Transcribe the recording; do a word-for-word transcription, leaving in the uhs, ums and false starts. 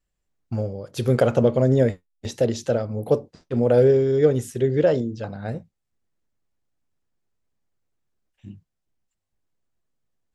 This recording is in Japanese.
もう自分からタバコの匂いしたりしたら、もう怒ってもらうようにするぐらいじゃない？